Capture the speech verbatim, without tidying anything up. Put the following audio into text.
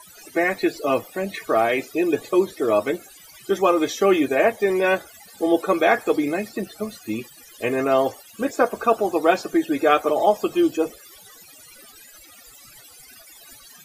batches of French fries in the toaster oven. Just wanted to show you that, and uh, when we'll come back, they'll be nice and toasty. And then I'll mix up a couple of the recipes we got, but I'll also do just